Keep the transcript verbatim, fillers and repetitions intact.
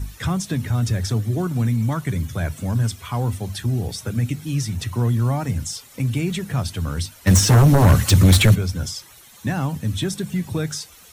Constant Contact's award-winning marketing platform has powerful tools that make it easy to grow your audience, engage your customers, and sell more to boost your business. Now, in just a few clicks,